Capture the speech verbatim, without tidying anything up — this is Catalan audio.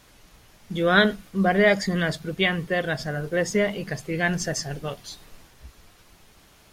Joan va reaccionar expropiant terres a l'església i castigant sacerdots.